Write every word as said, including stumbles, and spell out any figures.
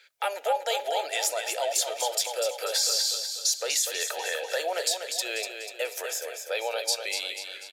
And what they want is like the ultimate multi-purpose space vehicle here. They want it to be doing everything. They want it to be